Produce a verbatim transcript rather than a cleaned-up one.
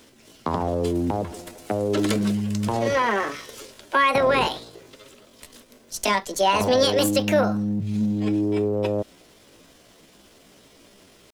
Ah, by the way, is Doctor Jasmine yet, Mister Cool?